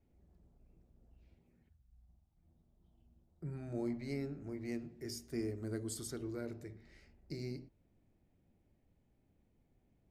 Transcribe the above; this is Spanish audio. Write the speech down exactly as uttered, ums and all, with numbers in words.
Muy bien, muy bien. Este, me da gusto saludarte. Y